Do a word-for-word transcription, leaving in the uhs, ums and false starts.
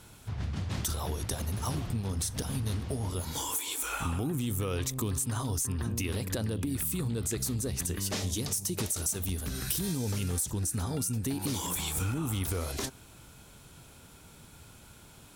Traue deinen Augen und deinen Ohren. Movie World. Movie World Gunzenhausen. Direkt an der B vierhundertsechsundsechzig. Jetzt Tickets reservieren. Kino Gunzenhausen punkt de. Movie World.